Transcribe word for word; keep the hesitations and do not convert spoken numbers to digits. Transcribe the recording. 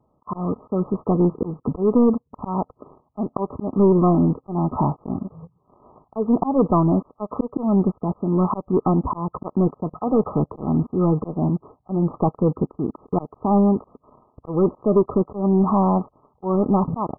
how social studies is debated, taught, and ultimately learned in our classrooms. As an added bonus, our curriculum discussion will help you unpack what makes up other curriculums you are given and instructed to teach, like science, the word study curriculum you have, or mathematics.